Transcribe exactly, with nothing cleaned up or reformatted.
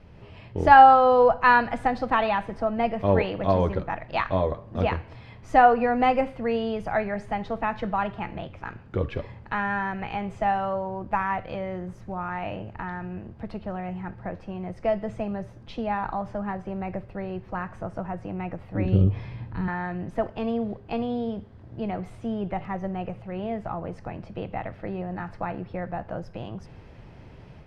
Well, so um, essential fatty acids, so omega three, oh, which oh, is okay. even better. Yeah. Oh, right. Okay. Yeah. So your omega threes are your essential fats. Your body can't make them. Gotcha. Um, and so that is why um, particularly hemp protein is good. The same as chia also has the omega three. Flax also has the omega three. Okay. Um, so any any you know seed that has omega three is always going to be better for you, and that's why you hear about those beings.